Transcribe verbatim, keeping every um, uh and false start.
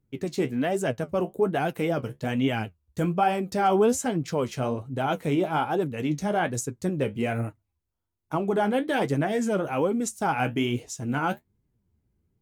ita ce jana'iza ta farko da aka yi a Birtaniya tun bayan ta Winston Churchill da aka yi a alif ɗari tara da sittin da biyar. An gudanar da jana'izar a Westminster Abbey sannan